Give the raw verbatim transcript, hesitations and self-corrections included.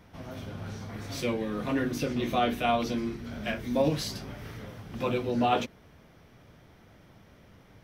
So we're one hundred seventy-five thousand at most, but it will modulate.